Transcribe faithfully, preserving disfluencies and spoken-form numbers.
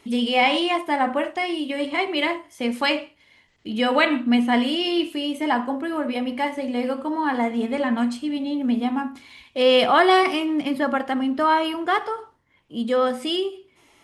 Llegué ahí hasta la puerta y yo dije, ay, mira, se fue. Y yo, bueno, me salí y fui, hice la compra y volví a mi casa y luego como a las diez de la noche y vine y me llama, eh, hola, ¿en, en su apartamento hay un gato? Y yo, sí.